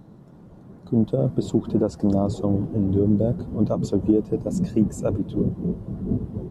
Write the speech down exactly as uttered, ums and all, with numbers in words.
Günther besuchte das Gymnasium in Nürnberg und absolvierte das Kriegsabitur.